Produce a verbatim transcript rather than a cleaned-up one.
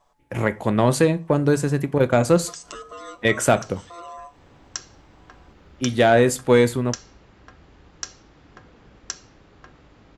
reconoce cuando es ese tipo de casos. Exacto. Y ya después uno